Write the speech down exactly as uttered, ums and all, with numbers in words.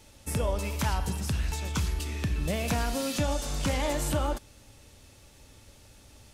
네 앞에서 사라져줄게. 내가 부족해서